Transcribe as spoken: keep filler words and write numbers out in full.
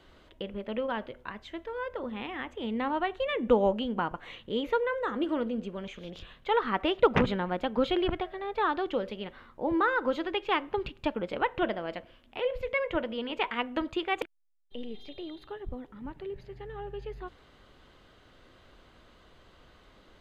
এর ভেতরেও আছে তো আদৌ? হ্যাঁ আছে। এর নাম আবার কি না ডগিং। বাবা এইসব নাম না আমি কোনোদিন জীবনে শুনিনি। চলো হাতে একটু ঘষে নেওয়া যাক, ঘষে লিপে দেখা না যাক আদৌ চলছে কিনা। ও মা ঘষে তো দেখছি একদম ঠিকঠাক রয়েছে। এবার ঠোঁটে দেওয়া যাক। এই লিপস্টিকটা আমি ঠোঁটে দিয়ে নিয়েছি, একদম ঠিক আছে। এই লিপস্টিকটা ইউজ করার পর আমার তো লিপস্টিক যেন আরও বেশি সফট